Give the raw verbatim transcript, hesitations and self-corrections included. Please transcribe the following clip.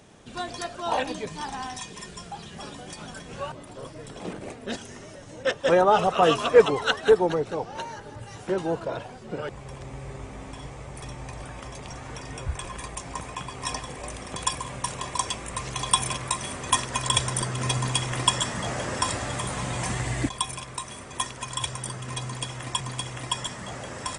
Olha lá, rapaz, pegou, pegou, Marcão. Pegou, cara.